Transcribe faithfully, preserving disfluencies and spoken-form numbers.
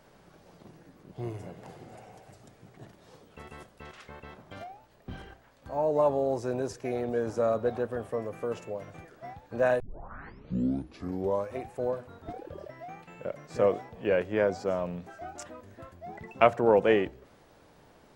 All levels in this game is a bit different from the first one. That to uh, eight four. Yeah, so yeah, he has um, after World eight.